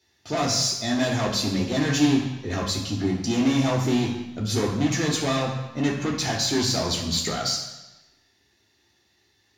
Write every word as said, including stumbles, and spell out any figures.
Plus, A M E D helps you make energy, it helps you keep your D N A healthy, absorb nutrients well, and it protects your cells from stress.